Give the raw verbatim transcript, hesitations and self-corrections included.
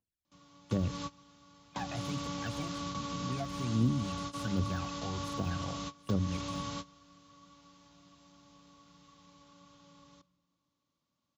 But I, I think I think we actually need some of that old style filmmaking.